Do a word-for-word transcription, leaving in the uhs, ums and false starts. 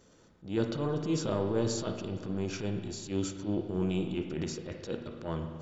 The authorities are aware such information is useful only if it is acted upon.